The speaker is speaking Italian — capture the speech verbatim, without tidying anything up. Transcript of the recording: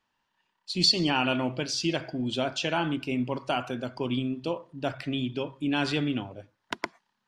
Si segnalano per Siracusa ceramiche importate da Corinto, da Cnido in Asia Minore.